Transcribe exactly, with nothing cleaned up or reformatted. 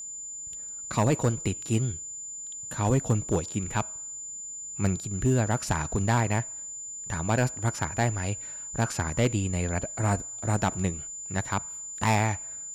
เขาให้คนติดกินเขาให้คนป่วยกินครับมันกินเพื่อรักษาคุณได้นะถามว่ารักษาได้ไหมรักษาได้ดีในระระระดับหนึ่งนะครับแต่